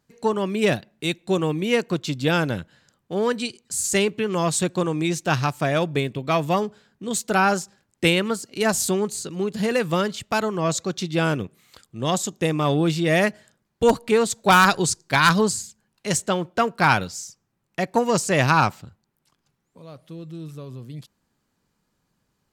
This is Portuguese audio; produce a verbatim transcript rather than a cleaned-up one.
Economia, economia cotidiana, onde sempre nosso economista Rafael Bento Galvão nos traz temas e assuntos muito relevantes para o nosso cotidiano. Nosso tema hoje é por que os, os carros estão tão caros? É com você, Rafa. Olá a todos, aos ouvintes.